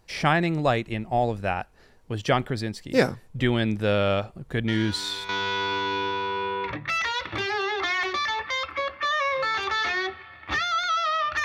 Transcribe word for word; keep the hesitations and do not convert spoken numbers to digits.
shining light in all of that was John Krasinski yeah. doing the Good News.